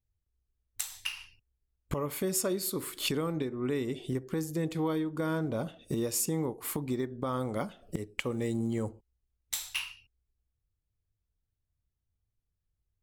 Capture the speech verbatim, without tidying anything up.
Profesa Yusuf Kironde Lule ye Pulezidenti wa Uganda eyasinga okufugira ebbanga ettono ennyo.